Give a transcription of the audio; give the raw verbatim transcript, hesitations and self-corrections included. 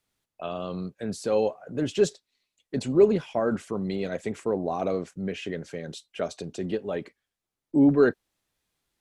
Um, and so there's just, it's really hard for me, and I think for a lot of Michigan fans, Justin, to get like uber